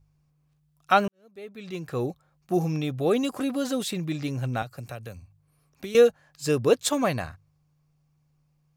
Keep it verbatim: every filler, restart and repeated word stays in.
आंनो बे बिल्दिंखौ बुहुमनि बयनिख्रुइबो जौसिन बिल्दिं होन्ना खोन्थादों। बेयो जोबोद समायना!